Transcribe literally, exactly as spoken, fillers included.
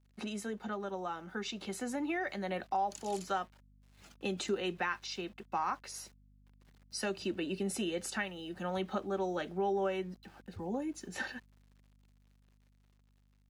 You could easily put a little um, Hershey Kisses in here, and then it all folds up into a bat-shaped box. So cute, but you can see it's tiny. You can only put little like rolloids. Is rolloids? Is that